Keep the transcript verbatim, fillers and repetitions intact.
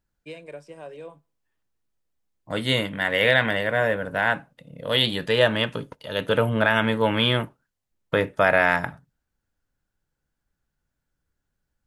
Bien, gracias a Dios. Oye, me alegra, me alegra de verdad. Eh, Oye, yo te llamé, pues, ya que tú eres un gran amigo mío, pues para,